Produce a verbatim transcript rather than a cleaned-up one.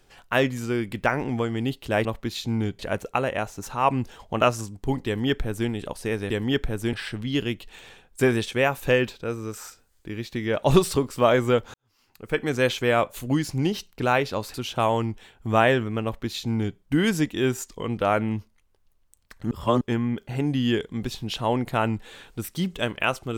All diese Gedanken wollen wir nicht gleich noch ein bisschen als allererstes haben. Und das ist ein Punkt, der mir persönlich auch sehr, sehr, der mir persönlich schwierig, sehr, sehr schwer fällt. Das ist die richtige Ausdrucksweise. Fällt mir sehr schwer, frühs nicht gleich auszuschauen, weil wenn man noch ein bisschen dösig ist und dann im Handy ein bisschen schauen kann, das gibt einem erstmal